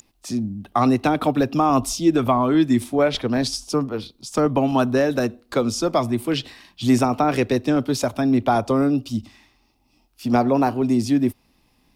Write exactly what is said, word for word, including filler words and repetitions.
en étant complètement entier devant eux, des fois, je suis comme, c'est un, c'est un bon modèle d'être comme ça, parce que des fois, je, je les entends répéter un peu certains de mes patterns, puis, puis ma blonde, elle roule des yeux, des fois.